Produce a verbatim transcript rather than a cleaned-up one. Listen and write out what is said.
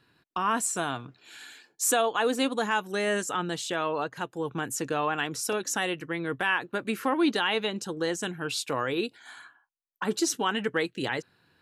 Awesome. So I was able to have Liz on the show a couple of months ago, and I'm so excited to bring her back. But before we dive into Liz and her story, I just wanted to break the ice.